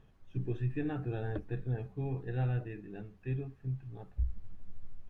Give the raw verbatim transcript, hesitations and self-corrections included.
Su posición natural en el terreno de juego era la de delantero centro nato.